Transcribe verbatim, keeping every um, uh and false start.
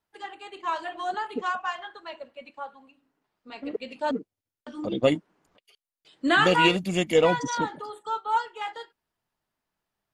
करके दिखा, अगर वो ना दिखा पाए ना तो मैं करके दिखा दूंगी, मैं करके दिखा दूंगी। अरे भाई ना मैं रियली तुझे कह रहा हूँ, तू उसको बोल गया तो